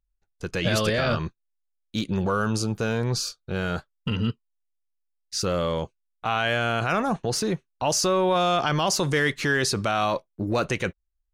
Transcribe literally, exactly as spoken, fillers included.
that they Hell used to yeah. come eating worms and things. Yeah. Mm-hmm. So I uh, I don't know. We'll see. Also, uh, I'm also very curious about what they could